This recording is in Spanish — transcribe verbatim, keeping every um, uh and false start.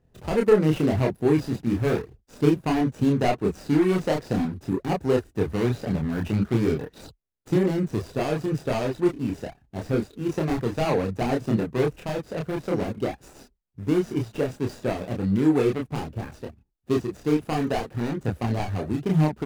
Part of their mission to help voices be heard, State Farm teamed up with SiriusXM to uplift diverse and emerging creators. Tune in to Stars and Stars with Isa, as host Isa Makazawa dives into both charts of her celeb guests. This is just the start of a new wave of podcasting. Visit State Farm dot com to find out how we can help